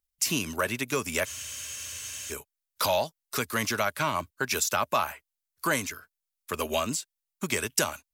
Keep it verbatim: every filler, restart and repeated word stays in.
Team ready to go the extra mile. Call, click Grainger dot com, or just stop by. Grainger, for the ones who get it done.